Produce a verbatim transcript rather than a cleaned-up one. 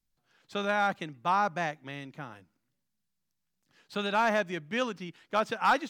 so that I can buy back mankind. So that I have the ability, God said, I just